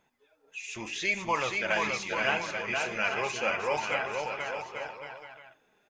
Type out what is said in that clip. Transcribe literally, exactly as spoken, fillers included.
Su símbolo tradicional es una rosa roja roja.